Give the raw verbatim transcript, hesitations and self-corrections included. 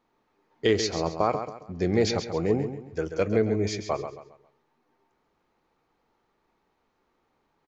És a la part de més a ponent del terme municipal.